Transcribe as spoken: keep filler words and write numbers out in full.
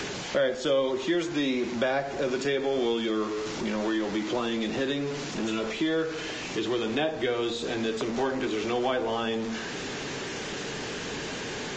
All right, so here's the back of the table where you're, you know, where you'll be playing and hitting, and then up here is where the net goes, and it's important because there's no white line.